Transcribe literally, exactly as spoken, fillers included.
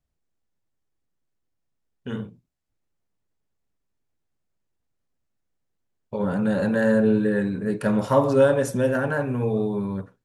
مم. هو انا انا ال- ال- كمحافظه يعني سمعت عنها انه